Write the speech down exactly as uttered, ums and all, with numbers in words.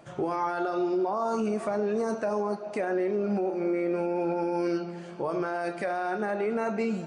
وعلى الله فليتوكل المؤمنون وما كان لنبي